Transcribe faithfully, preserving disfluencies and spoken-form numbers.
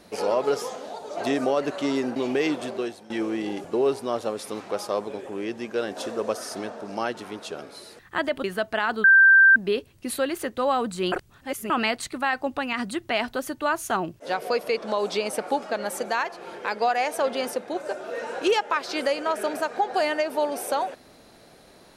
As obras, de modo que no meio de dois mil e doze nós já estamos com essa obra concluída e garantido o abastecimento por mais de vinte anos. A deputada Prado B, que solicitou a audiência, promete que vai acompanhar de perto a situação. Já foi feita uma audiência pública na cidade, agora essa audiência pública, e a partir daí nós estamos acompanhando a evolução.